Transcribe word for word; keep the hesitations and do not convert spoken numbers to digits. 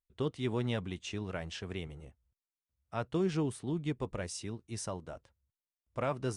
тот его не обличил раньше времени. О той же услуге попросил и солдат. Правда,